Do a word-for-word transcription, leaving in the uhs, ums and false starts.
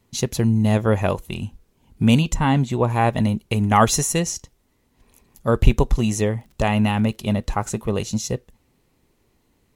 relationships are never healthy. Many times you will have an, a narcissist or a people pleaser dynamic in a toxic relationship.